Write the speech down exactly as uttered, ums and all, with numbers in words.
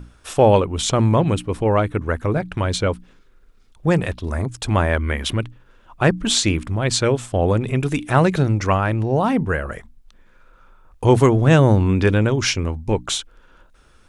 fall it was some moments before I could recollect myself, when at length, to my amazement, I perceived myself fallen into the Alexandrine library, overwhelmed in an ocean of books.